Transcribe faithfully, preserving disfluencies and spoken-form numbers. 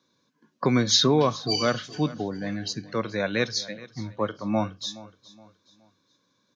Comenzó a jugar fútbol en el sector de Alerce, en Puerto Montt.